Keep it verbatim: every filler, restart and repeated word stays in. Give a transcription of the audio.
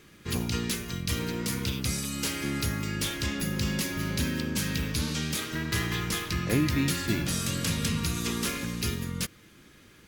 A B C